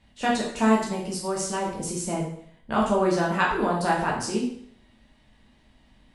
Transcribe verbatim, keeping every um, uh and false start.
Shattuck tried to make his voice light as he said, "Not always unhappy ones, I fancy."